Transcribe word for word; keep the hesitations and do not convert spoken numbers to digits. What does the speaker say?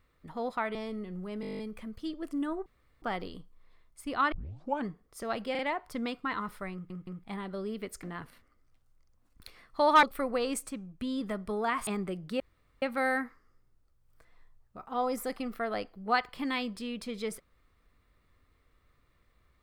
and Wholehearted and women compete with nobody. It's the audience won. So I get up to make my offering, and I believe it's enough. Wholehearted for ways to be the blessed and the giver. We're always looking for, like, what can I do to just